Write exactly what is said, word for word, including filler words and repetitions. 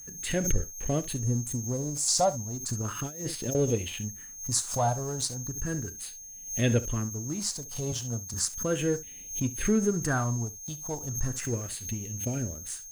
temper prompted him to raise suddenly to the highest elevation his flatterers and dependents, and upon the least occasion of displeasure he threw them down with equal impetuosity and violence.